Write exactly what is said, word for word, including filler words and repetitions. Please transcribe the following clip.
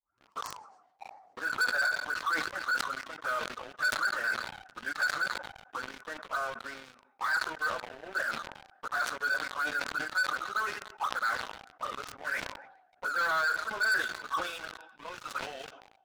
It is with that which creates interest when we think of the Old Testament and the New Testament, when we think of the Passover of old and the Passover that we find in the New Testament. So then we talk about uh, this morning. But there are similarities between Moses of old